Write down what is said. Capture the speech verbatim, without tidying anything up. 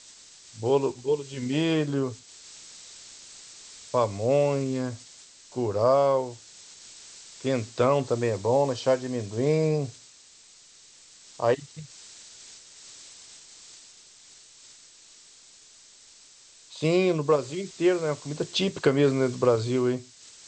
Bolo, bolo de milho, pamonha, curau, quentão também é bom, né? Chá de amendoim. Aí, sim, no Brasil inteiro, né? Comida típica mesmo, né, do Brasil, hein?